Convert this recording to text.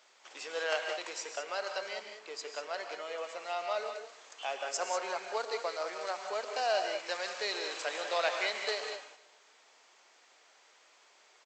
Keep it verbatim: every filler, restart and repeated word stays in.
diciéndole a la gente que se calmara también, que se calmara, que no iba a pasar nada malo. Alcanzamos a abrir las puertas y cuando abrimos las puertas directamente salieron toda la gente.